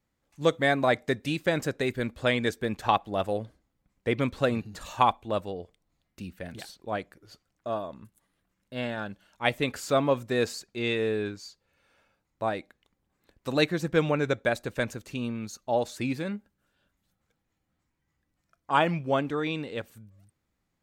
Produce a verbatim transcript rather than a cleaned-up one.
Look, man, like the defense that they've been playing has been top level. They've been playing mm-hmm. top level defense. Yeah. Like, um, and I think some of this is like the Lakers have been one of the best defensive teams all season. I'm wondering if